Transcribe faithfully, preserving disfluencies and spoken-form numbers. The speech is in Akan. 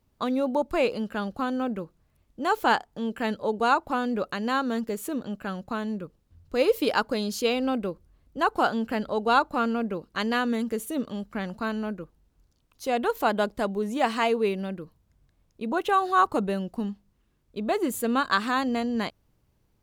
ɔnye wobɔpɔe nkrankwan no do, na fa nkran oguaa kwan do anaa mankasim nkrankwan do. Pɔe fi akwanhyia no do, na kɔ nkran oguaa kwan no do anaa mankasim nkrankwan no do. Kyerɛ do fa Doctor Busia Highway no do. Ibotwa ho akɔ benkum. Ibedi sema ahanan na